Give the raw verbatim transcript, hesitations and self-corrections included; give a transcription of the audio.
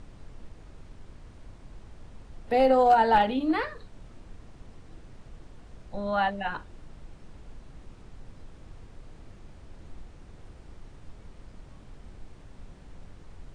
Pero a la harina o a la...